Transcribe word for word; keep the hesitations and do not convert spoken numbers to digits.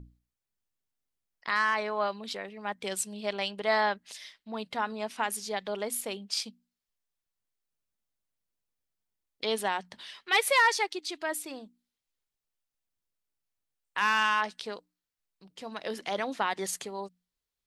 Ah, eu amo Jorge Mateus, me relembra muito a minha fase de adolescente. Exato. Mas você acha que, tipo assim, ah, que eu, que eu, eu- eram várias que eu